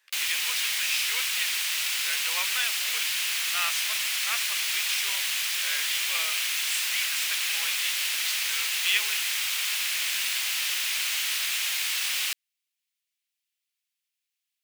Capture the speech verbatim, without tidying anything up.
Переносятся щеки, головная боль, насморк, насморк причем либо слизисто-гнойный, то есть белый.